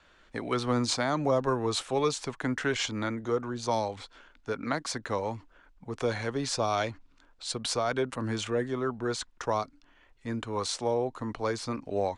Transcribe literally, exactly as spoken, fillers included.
It was when Sam Weber was fullest of contrition and good resolves that Mexico, with a heavy sigh, subsided from his regular brisk trot into a slow, complacent walk.